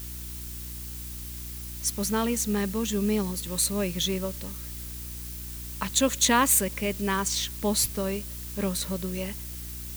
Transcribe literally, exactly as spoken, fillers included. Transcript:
Spoznali sme Božiu milosť vo svojich životoch. A čo v čase, keď náš postoj rozhoduje?